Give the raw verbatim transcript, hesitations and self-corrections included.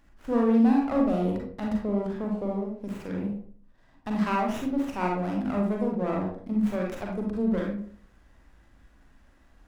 Florina obeyed and told her whole history, and how she was traveling over the world in search of the bluebird.